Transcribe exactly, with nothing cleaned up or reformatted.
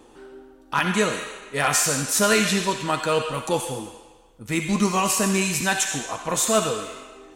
Anděli, já jsem celý život makal pro Kofolu. Vybudoval jsem její značku a proslavil ji.